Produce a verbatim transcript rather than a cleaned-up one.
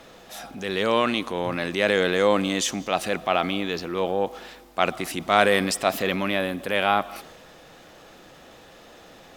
de León y con el Diario de León, y es un placer para mí, desde luego, participar en esta ceremonia de entrega